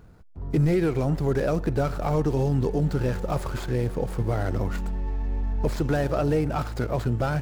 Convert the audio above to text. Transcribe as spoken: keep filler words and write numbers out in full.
In Nederland worden elke dag oudere honden onterecht afgeschreven of verwaarloosd. Of ze blijven alleen achter als hun baas